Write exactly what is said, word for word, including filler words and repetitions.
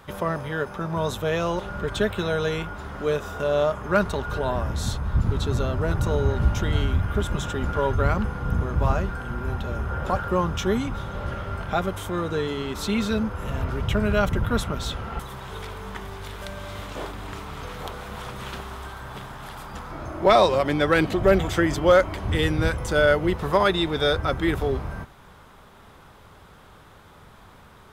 Farm here at Primrose Vale, particularly with uh, Rental Clause, which is a rental tree, Christmas tree program, whereby you rent a pot-grown tree, have it for the season, and return it after Christmas. Well, I mean, the rental rental trees work in that uh, we provide you with a, a beautiful